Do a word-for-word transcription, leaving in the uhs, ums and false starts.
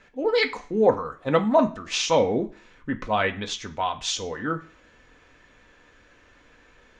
"Only a quarter in a month or so," replied Mister Bob Sawyer.